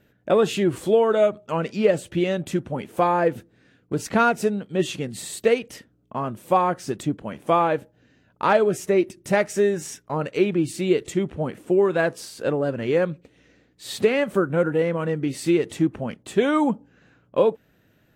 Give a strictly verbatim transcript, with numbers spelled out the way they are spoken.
L S U, Florida on E S P N, two point five. Wisconsin, Michigan State on Fox at two point five. Iowa State, Texas on A B C at two point four. That's at eleven a.m. Stanford, Notre Dame on N B C at two point two.